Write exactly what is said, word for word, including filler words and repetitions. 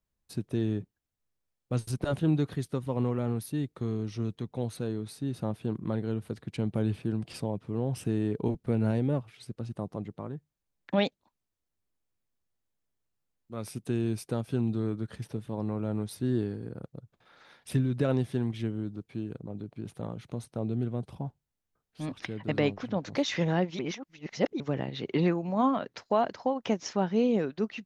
C'était bah, c'était un film de Christopher Nolan aussi que je te conseille aussi. C'est un film, malgré le fait que tu n'aimes pas les films qui sont un peu longs, c'est Oppenheimer. Je sais pas si tu as entendu parler. Oui, Bah, c'était c'était un film de, de Christopher Nolan aussi. Et, euh, c'est le dernier film que j'ai vu depuis, euh, bah, depuis c'était un- je pense que c'était en deux mille vingt-trois. C'est Mm. sorti il y a Eh deux ben, ans, je écoute, en tout cas, pense. je suis ravie. Et je- Voilà, j'ai j'ai au moins trois, trois ou quatre soirées euh, d'occupation